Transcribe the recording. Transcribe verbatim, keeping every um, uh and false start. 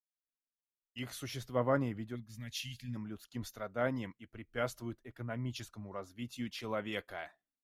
Их существование ведет к значительным людским страданиям и препятствует экономическому развитию человека.